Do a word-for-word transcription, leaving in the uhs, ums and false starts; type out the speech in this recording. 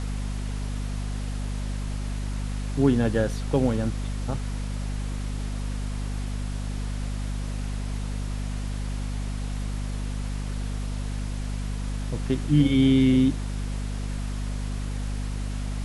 Uy, no, ya es como ya. ¿Ah? Ok, y